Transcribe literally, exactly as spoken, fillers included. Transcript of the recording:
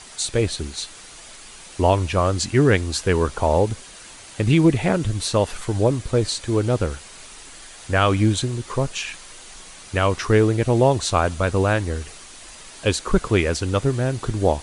spaces. Long John's earrings, they were called, and he would hand himself from one place to another, now using the crutch, now trailing it alongside by the lanyard, as quickly as another man could walk.